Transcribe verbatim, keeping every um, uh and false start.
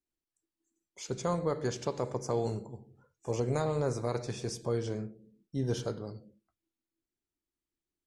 "Przeciągła pieszczota pocałunku, pożegnalne zwarcie się spojrzeń i wyszedłem."